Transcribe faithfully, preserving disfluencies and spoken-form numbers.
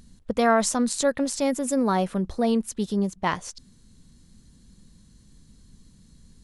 but there are some circumstances in life when plain speaking is best.